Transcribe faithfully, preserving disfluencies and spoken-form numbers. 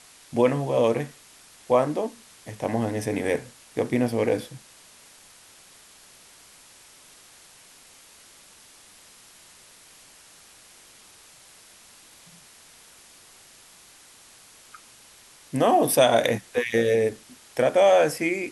buenos jugadores cuando estamos en ese nivel. ¿Qué opinas sobre eso? No, o sea, este, trata de decir